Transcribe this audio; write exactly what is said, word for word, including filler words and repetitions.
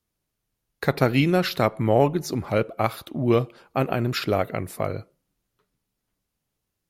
Katharina starb morgens um halb acht Uhr an einem Schlaganfall.